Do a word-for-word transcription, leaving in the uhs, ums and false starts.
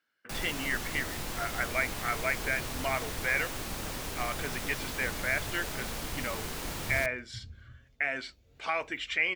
ten-year period. I, I like I like that model better because uh, it gets us there faster. Because you know, as as politics change.